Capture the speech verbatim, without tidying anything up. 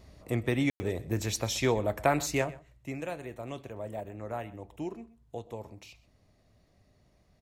En període de gestació o lactància, tindrà dret a no treballar en horari nocturn o torns.